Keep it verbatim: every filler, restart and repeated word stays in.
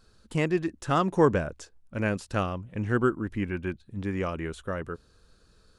Candidate Tom Corbett, announced Tom, and Herbert repeated it into the audio scriber.